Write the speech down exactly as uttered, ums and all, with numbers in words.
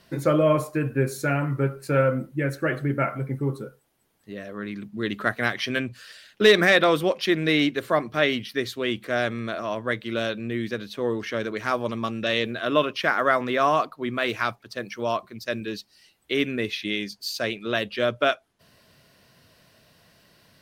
since I last did this, Sam. But um, yeah, it's great to be back. Looking forward to it. Yeah, really, really cracking action. And Liam Head, I was watching the, the front page this week, um, our regular news editorial show that we have on a Monday, and a lot of chat around the Arc. We may have potential Arc contenders in this year's Saint Ledger, but